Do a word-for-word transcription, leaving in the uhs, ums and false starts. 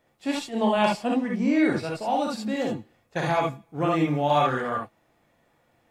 Just in the last hundred years, that's all it's been to have running water.